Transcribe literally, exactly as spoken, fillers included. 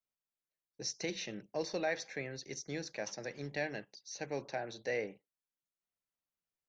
The station also live streams its newscasts on the Internet several times a day.